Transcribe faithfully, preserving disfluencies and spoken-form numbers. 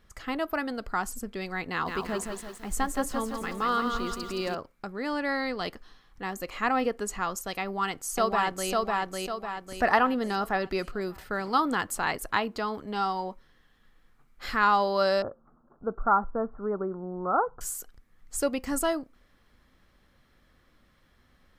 It's kind of what I'm in the process of doing right now, now because, because I sent this home to my mom. She used to be a, a realtor, like, and I was like, how do I get this house? Like, I want it so badly, so badly, so badly. But I don't even know if I would be approved for a loan that size. I don't know how uh, the process really looks. So because I